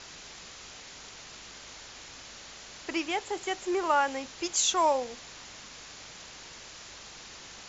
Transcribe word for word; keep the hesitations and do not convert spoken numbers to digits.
привет сосед с миланой пить шоу